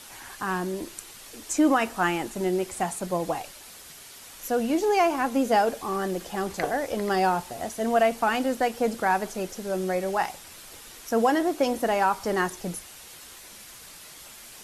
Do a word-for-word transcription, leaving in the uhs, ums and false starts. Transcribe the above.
um, to my clients in an accessible way. So usually I have these out on the counter in my office, and what I find is that kids gravitate to them right away. So one of the things that I often ask kids